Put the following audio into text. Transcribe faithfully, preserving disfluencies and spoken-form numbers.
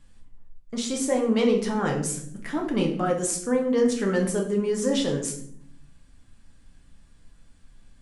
She sang many times, accompanied by the stringed instruments of the musicians.